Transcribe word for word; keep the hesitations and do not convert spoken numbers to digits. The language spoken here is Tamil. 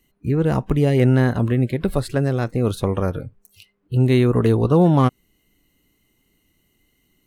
இவர் அப்படியா என்ன அப்படின்னு கேட்டு ஃபஸ்ட்லேருந்து எல்லாத்தையும் இவர் சொல்கிறாரு. இங்கே இவருடைய உதவும்